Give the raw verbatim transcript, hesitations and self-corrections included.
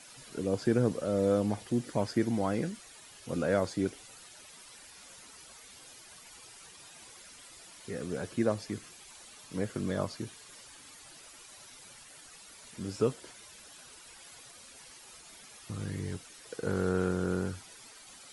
العصير هبقى محطوط في عصير معين ولا اي عصير؟ يعني اكيد عصير، مية في المية عصير بالظبط. طيب أه